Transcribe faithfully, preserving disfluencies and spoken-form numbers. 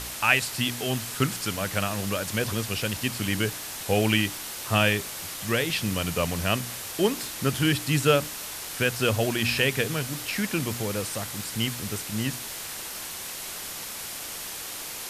Ice-Tea und fünfzehn Mal, keine Ahnung, warum da eins mehr drin ist, wahrscheinlich dir zuliebe, Holy Hydration, meine Damen und Herren. Und natürlich dieser fette Holy Shaker, immer gut schütteln, bevor er das sagt und sneeft und das genießt.